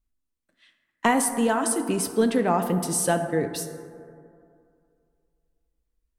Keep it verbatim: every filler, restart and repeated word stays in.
As theosophy splintered off into subgroups,